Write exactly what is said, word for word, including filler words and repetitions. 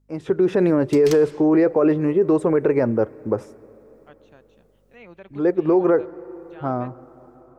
Institution नहीं होना चाहिए, जैसे स्कूल या कॉलेज नहीं होना चाहिए, दो सौ मीटर के अंदर बस। अच्छा अच्छा, नहीं उधर कुछ लेकिन लोग रख, जहाँ पे हाँ